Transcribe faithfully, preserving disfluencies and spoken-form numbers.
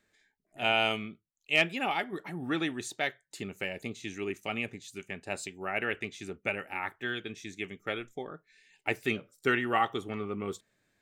Um, and, you know, I, re- I really respect Tina Fey. I think she's really funny. I think she's a fantastic writer. I think she's a better actor than she's given credit for. I think yep. thirty Rock was one of the most